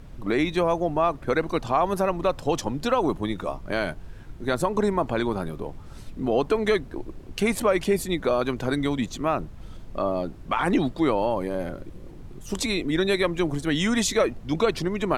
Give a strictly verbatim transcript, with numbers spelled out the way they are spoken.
레이저하고 막 별의별 걸 다 하는 사람보다 더 젊더라고요 보니까. 예, 그냥 선크림만 바르고 다녀도 뭐 어떤 게 케이스 바이 케이스니까 좀 다른 경우도 있지만 어, 많이 웃고요. 예, 솔직히 이런 얘기하면 좀 그렇지만 이유리 씨가 눈가에 주름이 좀